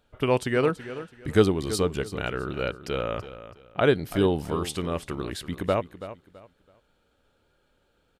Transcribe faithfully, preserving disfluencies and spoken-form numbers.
it all together because it was a subject matter that uh, I didn't feel versed enough to really speak about.